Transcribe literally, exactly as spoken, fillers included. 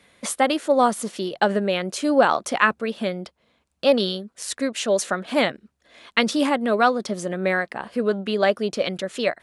study philosophy of the man too well to apprehend any scruples from him, and he had no relatives in America who would be likely to interfere.